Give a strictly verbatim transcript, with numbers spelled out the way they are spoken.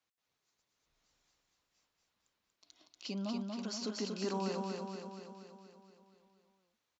Кино, Кино про супергероев.